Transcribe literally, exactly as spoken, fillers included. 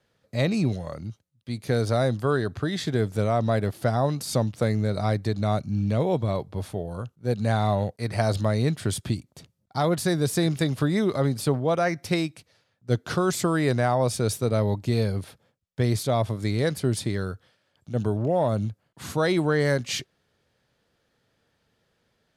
anyone, because I am very appreciative that I might have found something that I did not know about before, that now it has my interest piqued. I would say the same thing for you. I mean, so what I take the cursory analysis that I will give based off of the answers here, number one, Frey Ranch